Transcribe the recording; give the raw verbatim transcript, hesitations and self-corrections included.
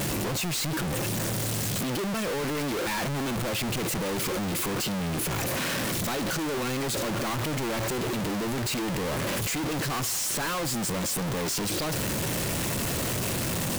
What's your secret? Begin by ordering your at-home impression kit today for only fourteen ninety-five. Bite Clear aligners are doctor-directed and delivered to your door. Treatment costs thousands less than braces, plus